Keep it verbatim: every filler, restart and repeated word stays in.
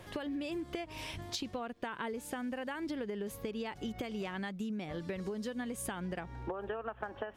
attualmente ci porta Alessandra D'Angelo dell'Osteria Italiana di Melbourne. Buongiorno Alessandra. Buongiorno Francesca